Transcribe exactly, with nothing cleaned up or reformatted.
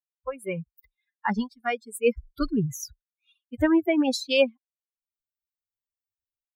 Pois é, a gente vai dizer tudo isso. E também vai mexer